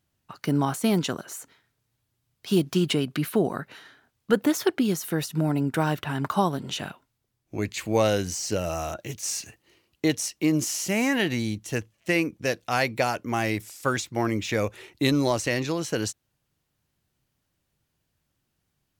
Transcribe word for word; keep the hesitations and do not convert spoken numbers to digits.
in Los Angeles. He had D J'd before, but this would be his first morning drive time call-in show. Which was, uh, it's, it's insanity to think that I got my first morning show in Los Angeles at a